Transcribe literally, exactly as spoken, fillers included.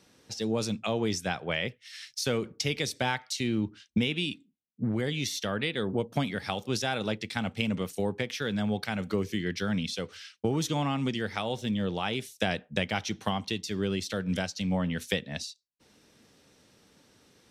It wasn't always that way. So take us back to maybe where you started or what point your health was at. I'd like to kind of paint a before picture and then we'll kind of go through your journey. So what was going on with your health and your life that that got you prompted to really start investing more in your fitness?